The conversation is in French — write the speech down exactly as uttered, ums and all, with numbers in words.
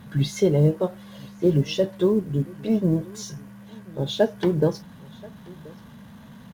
plus célèbre est le château de Pillnitz, un château d'inspiration